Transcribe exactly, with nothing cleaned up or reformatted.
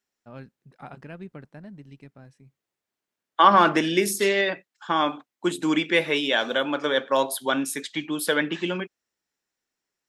और आगरा भी पड़ता है ना दिल्ली के पास ही। हाँ हाँ, दिल्ली से हाँ कुछ दूरी पे है ही आगरा, मतलब approx one sixty two seventy kilometre.